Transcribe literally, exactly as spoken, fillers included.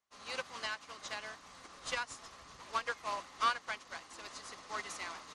Beautiful natural cheddar, just wonderful on a French bread. So it's just a gorgeous sandwich.